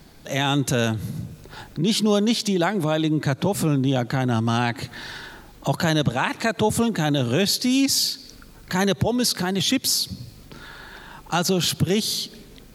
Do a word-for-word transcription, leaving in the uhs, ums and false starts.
Ernte. Nicht nur nicht die langweiligen Kartoffeln, die ja keiner mag, auch keine Bratkartoffeln, keine Röstis, keine Pommes, keine Chips. Also sprich,